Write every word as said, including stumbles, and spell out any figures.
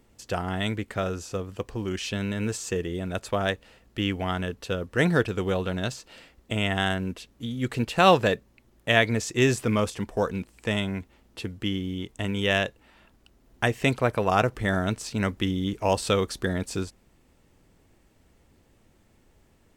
dying because of the pollution in the city, and that's why Bee wanted to bring her to the wilderness. And you can tell that Agnes is the most important thing to Bee, and yet I think, like a lot of parents, you know, Bee also experiences